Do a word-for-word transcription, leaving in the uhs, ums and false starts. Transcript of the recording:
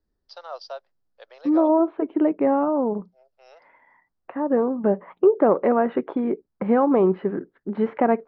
Sensacional, sabe? É bem legal. Nossa, que legal! Uhum. Caramba! Então, eu acho que realmente descaracterizar